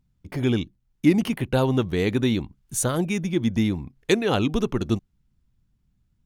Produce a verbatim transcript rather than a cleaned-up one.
ബൈക്കുകളിൽ എനിക്ക് കിട്ടാവുന്ന വേഗതയും സാങ്കേതികവിദ്യയും എന്നെ അത്ഭുതപ്പെടുത്തുന്നു.